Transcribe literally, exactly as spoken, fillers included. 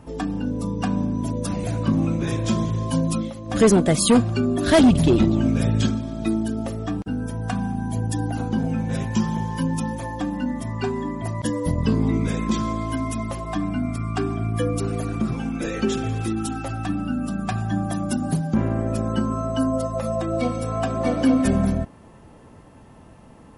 Présentation Khalid Gueye.